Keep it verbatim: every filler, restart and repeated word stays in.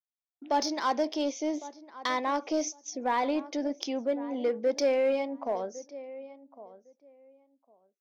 But in other cases, anarchists rallied to the Cuban libertarian cause.